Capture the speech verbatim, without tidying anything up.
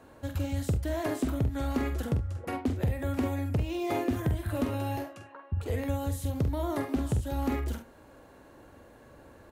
Que estés con otro, pero no olvides lo rico, bebé, que lo hacemos nosotros.